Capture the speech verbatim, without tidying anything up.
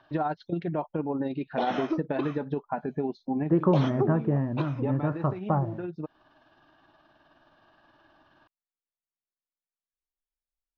जो आजकल के डॉक्टर बोल रहे हैं कि खराब है, इससे पहले जब जो खाते थे उस उन्हें देखो मैदा क्या है ना, या मैदा मैदे से ही सस्ता है। नूडल्स